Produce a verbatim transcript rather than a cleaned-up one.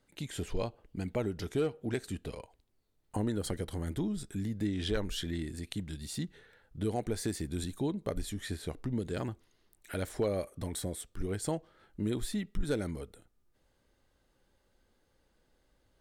qui que ce soit, même pas le Joker ou Lex Luthor. En dix-neuf cent quatre-vingt-douze, l'idée germe chez les équipes de D C de remplacer ces deux icônes par des successeurs plus modernes, à la fois dans le sens plus récent, mais aussi plus à la mode.